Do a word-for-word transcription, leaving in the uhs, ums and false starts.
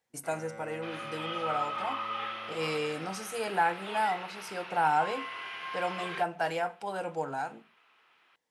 distancias para ir de un lugar a otro. Eh, no sé si el águila o no sé si otra ave, pero me encantaría poder volar.